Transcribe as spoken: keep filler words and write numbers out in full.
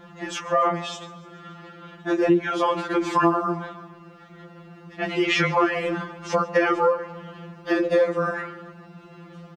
is Christ. And then he goes on to confirm, and he shall reign forever and ever.